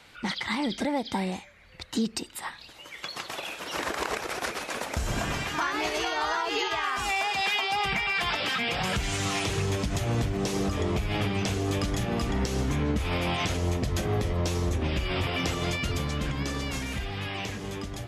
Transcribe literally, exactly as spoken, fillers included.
Na kraju drveta je ptičica. Familiologija!